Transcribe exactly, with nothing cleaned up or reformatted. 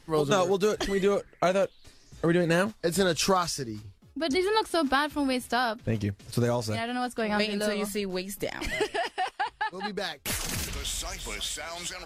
Well, no, we'll do it. Can we do it? I thought, are we doing it now? It's an atrocity. But they didn't look so bad from waist up. Thank you. That's what they all say. Yeah, I don't know what's going on. Wait until you see waist down. We'll be back. The Cypher Sounds and